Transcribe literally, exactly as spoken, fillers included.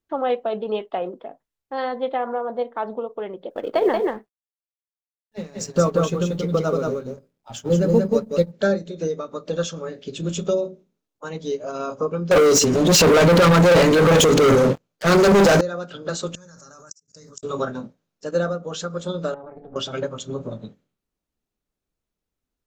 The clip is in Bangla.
সময় পাই, দিনের টাইমটা, যেটা আমরা আমাদের কাজগুলো করে নিতে পারি, তাই না? তাই না? হ্যাঁ, সেটা অবশ্যই তুমি ঠিক কথা বলে। আসলে দেখো, প্রত্যেকটা ঋতুতে বা প্রত্যেকটা সময় কিছু কিছু তো মানে কি প্রবলেম তো রয়েছে, কিন্তু সেগুলোকে তো আমাদের হ্যান্ডেল করে চলতে হবে। কারণ দেখো, যাদের আবার ঠান্ডা সহ্য হয় না তারা আবার শীতটাই পছন্দ করে না, যাদের আবার বর্ষা পছন্দ তারা আবার কিন্তু বর্ষাকালটা পছন্দ করে না।